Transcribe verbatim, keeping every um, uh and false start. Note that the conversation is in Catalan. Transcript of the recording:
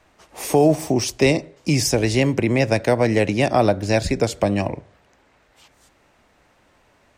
Fou fuster i sergent primer de cavalleria a l'exèrcit espanyol.